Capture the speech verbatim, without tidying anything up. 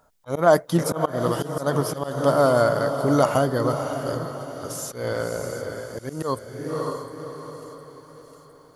انا اكيل سمك، انا بحب ان اكل سمك بقى كل حاجه بقى، فاهم؟ بس آه، رنجة وفسيخ.